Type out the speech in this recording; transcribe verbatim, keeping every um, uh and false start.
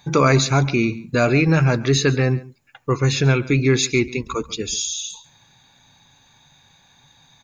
to ice hockey, the arena had resident professional figure skating coaches.